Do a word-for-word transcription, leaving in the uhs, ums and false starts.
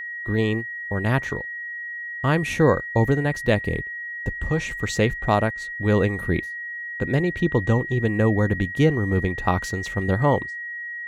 green, or natural. I'm sure over the next decade, the push for safe products will increase, but many people don't even know where to begin removing toxins from their homes.